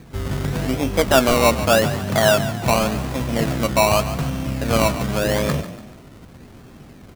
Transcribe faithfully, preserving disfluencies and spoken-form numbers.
You can check out my website uh, on information about the